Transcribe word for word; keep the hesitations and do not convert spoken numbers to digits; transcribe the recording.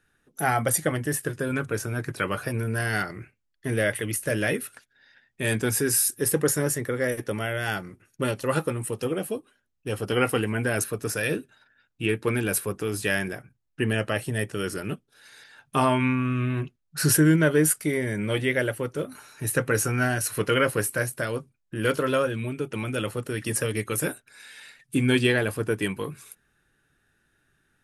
Ah, básicamente se trata de una persona que trabaja en una, en la revista Life. Entonces, esta persona se encarga de tomar, am, bueno, trabaja con un fotógrafo, y el fotógrafo le manda las fotos a él, y él pone las fotos ya en la primera página y todo eso, ¿no? Am, sucede una vez que no llega la foto, esta persona, su fotógrafo está hasta o- el otro lado del mundo tomando la foto de quién sabe qué cosa, y no llega la foto a tiempo.